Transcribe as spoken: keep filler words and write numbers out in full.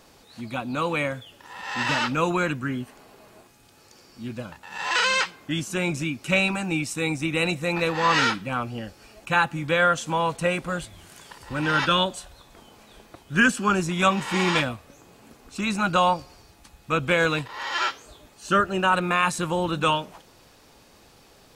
You've got no air. You've got nowhere to breathe. You're done. These things eat caiman. These things eat anything they want to eat down here. Capybara, small tapirs, when they're adults. This one is a young female. She's an adult, but barely. Certainly not a massive old adult.